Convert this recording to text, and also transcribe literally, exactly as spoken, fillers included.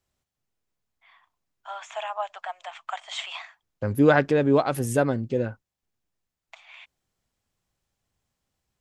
اه الصراحة برضه جامدة، فكرتش فيها. كان في واحد كده بيوقف الزمن كده.